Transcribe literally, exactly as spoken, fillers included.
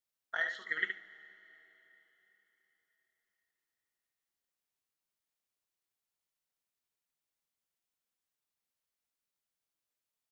a eso que brilla.